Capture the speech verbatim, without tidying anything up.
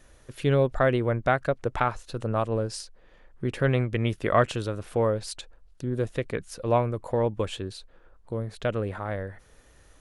The funeral party went back up the path to the Nautilus, returning beneath the arches of the forest, through the thickets, along the coral bushes, going steadily higher.